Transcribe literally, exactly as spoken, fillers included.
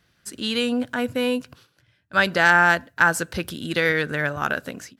eating, I think. My dad, as a picky eater, there are a lot of things he